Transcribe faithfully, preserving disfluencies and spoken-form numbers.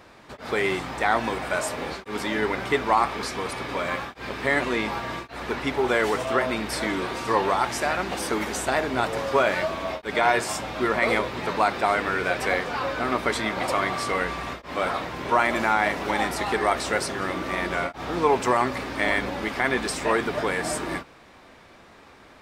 played Download Festival. It was a year when Kid Rock was supposed to play. Apparently, the people there were threatening to throw rocks at him, so we decided not to play. The guys, we were hanging out with the Black Dahlia Murder that day. I don't know if I should even be telling the story, but Brian and I went into Kid Rock's dressing room and uh, we were a little drunk and we kind of destroyed the place.